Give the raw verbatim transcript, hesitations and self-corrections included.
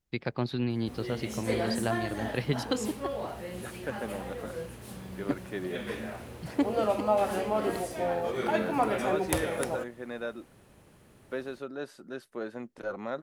Pica con sus niñitos así comiéndose la mierda entre ellos. Qué porquería. 오늘 엄마가 내 머리 보고 깔끔하게 잘 No, sí, pues 먹었어요. en general, pues eso les, les puede sentar mal,